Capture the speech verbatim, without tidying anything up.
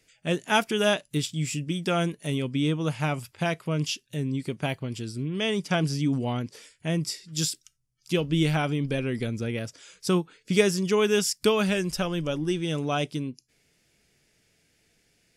And after that, you should be done, and you'll be able to have Pack Punch, and you can Pack Punch as many times as you want, and just you'll be having better guns, I guess. So if you guys enjoy this, go ahead and tell me by leaving a like and